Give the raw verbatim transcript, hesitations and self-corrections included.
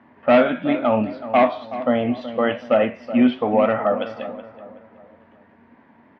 Privately owned off-stream storage sites used for water harvesting.